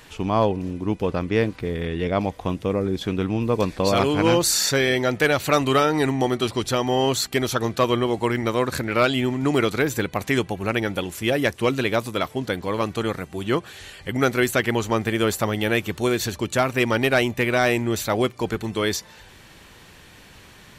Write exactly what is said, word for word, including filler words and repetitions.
Sumado un grupo también que llegamos con toda la ilusión del mundo, con todas las ganas. Saludos en Antena Fran Durán. En un momento escuchamos qué nos ha contado el nuevo coordinador general y número tres del Partido Popular en Andalucía y actual delegado de la Junta en Córdoba, Antonio Repullo, en una entrevista que hemos mantenido esta mañana y que puedes escuchar de manera íntegra en nuestra web cope punto es.